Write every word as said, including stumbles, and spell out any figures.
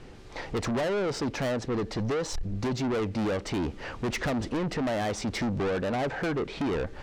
It's wirelessly transmitted to this DigiWave D L T, which comes into my I C two board, and I've heard it here.